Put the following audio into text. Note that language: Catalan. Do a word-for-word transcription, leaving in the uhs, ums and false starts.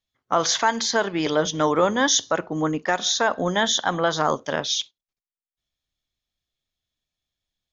Els fan servir les neurones per comunicar-se unes amb les altres.